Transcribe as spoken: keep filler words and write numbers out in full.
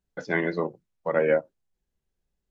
hacían eso por allá.